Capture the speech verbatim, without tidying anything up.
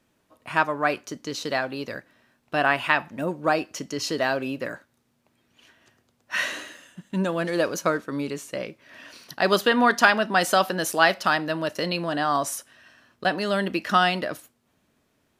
have a right to dish it out either. But I have no right to dish it out either. No wonder that was hard for me to say. I will spend more time with myself in this lifetime than with anyone else. Let me learn to be kind of